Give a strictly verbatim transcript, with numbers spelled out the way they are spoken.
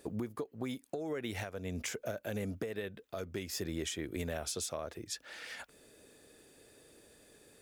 we've got we already have an int- uh, an embedded obesity issue in our societies.